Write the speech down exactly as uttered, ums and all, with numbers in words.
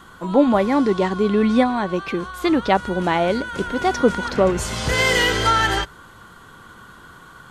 Un bon moyen de garder le lien avec eux. C'est le cas pour Maëlle et peut-être pour toi aussi.